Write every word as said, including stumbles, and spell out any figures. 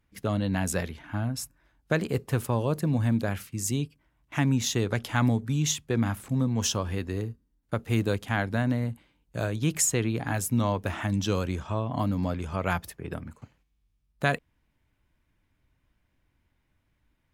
فیزیکدان نظری هست، ولی اتفاقات مهم در فیزیک همیشه و کم و بیش به مفهوم مشاهده و پیدا کردن یک سری از نابهنجاری ها، آنومالی ها ربط پیدا میکنه. در